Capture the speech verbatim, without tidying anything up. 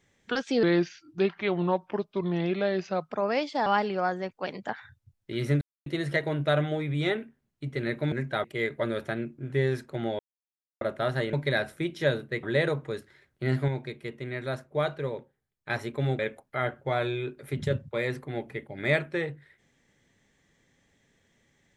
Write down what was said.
Ves de que una oportunidad y la desaprovecha, valió, haz de cuenta. Y siento que tienes que contar muy bien y tener como el tab que cuando están des, como tratadas ahí, como que las fichas de tablero, pues tienes como que, que tener las cuatro, así como ver a cuál ficha puedes como que comerte.